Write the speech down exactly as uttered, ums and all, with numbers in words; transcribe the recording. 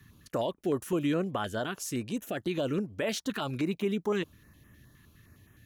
Stock पोर्टफोलियोन बाजाराक सेगीत फाटीं घालून बॅश्ट कामगिरी केली पळय.